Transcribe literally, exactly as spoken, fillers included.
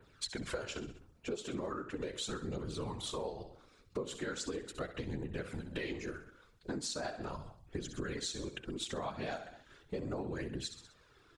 his confession, just in order to make certain of his own soul, though scarcely expecting any definite danger, and sat now, his gray suit and straw hat in no way dis-